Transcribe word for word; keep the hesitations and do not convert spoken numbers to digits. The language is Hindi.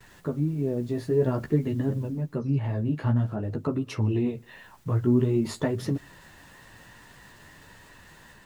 कभी अ, जैसे रात के डिनर में मैं कभी हैवी खाना खा लेता, कभी छोले भटूरे इस टाइप से।